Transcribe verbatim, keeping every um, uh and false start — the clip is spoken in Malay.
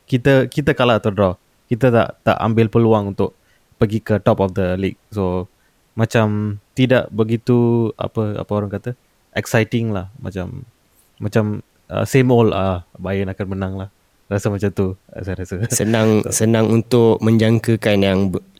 kita kita kalah atau draw, kita tak tak ambil peluang untuk pergi ke top of the league. So macam tidak begitu apa apa orang kata exciting lah, macam macam uh, same old ah uh, Bayern akan menang lah. Rasa macam tu saya rasa. Senang so. senang untuk menjangkakan yang